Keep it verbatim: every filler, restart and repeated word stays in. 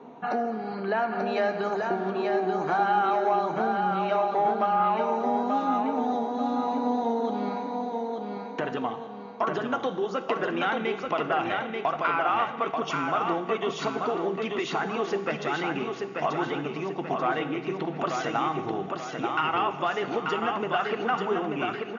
لم يدخلوها وهم يطمعون। तर्जुमा, और जन्नत और दोज़ख के दरमियान में एक पर्दा है और अराफ पर कुछ मर्द होंगे जो सबको उनकी पेशानियों से पहचानेंगे और वो जन्नतियों को पुकारेंगे कि तुम पर सलाम हो। ये आराफ वाले खुद जन्नत में दाखिल ना हुए होंगे